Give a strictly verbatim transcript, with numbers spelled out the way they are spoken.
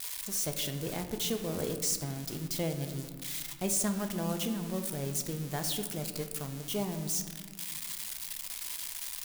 The section, the aperture will expand internally, a somewhat larger number of rays being thus reflected from the jams.